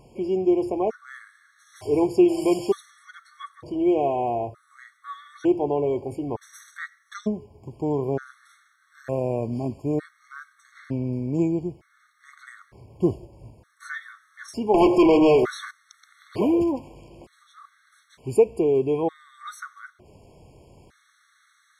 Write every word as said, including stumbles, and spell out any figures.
cuisine de l'Osama. Et donc c'est une bonne chose de continuer à pendant le confinement. Pour euh, maintenir tout. Merci pour votre témoignage. Vous êtes devant